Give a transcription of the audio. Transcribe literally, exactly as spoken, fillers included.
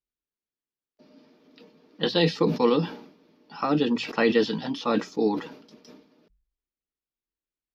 As a footballer, Hardinge played as an inside forward.